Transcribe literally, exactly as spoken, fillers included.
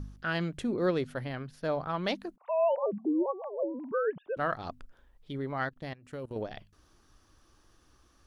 I'm too early for him, so I'll make a are up, he remarked and drove away.